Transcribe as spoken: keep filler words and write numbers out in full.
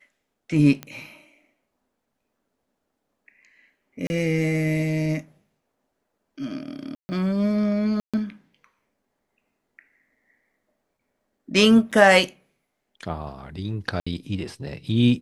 で、えー、うーん、臨界。ああ、臨界いいですね。いい、